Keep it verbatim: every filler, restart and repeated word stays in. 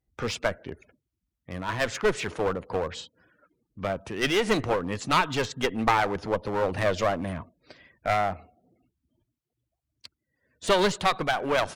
perspective. And I have scripture for it, of course. But it is important. It's not just getting by with what the world has right now. Uh, so let's talk about wealth